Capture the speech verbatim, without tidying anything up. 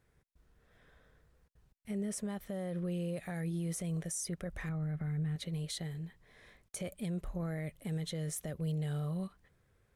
In this method, we are using the superpower of our imagination to import images that we know